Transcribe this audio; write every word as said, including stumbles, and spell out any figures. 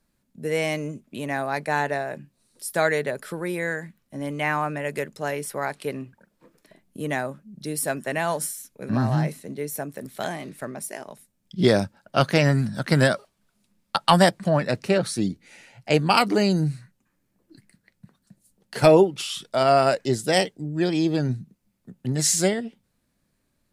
But then, you know, I got a, started a career, and then now I'm at a good place where I can, you know, do something else with mm-hmm. my life and do something fun for myself. Yeah. Okay. And okay. Now, on that point, uh, Kelsey, a modeling coach, uh, is that really even necessary?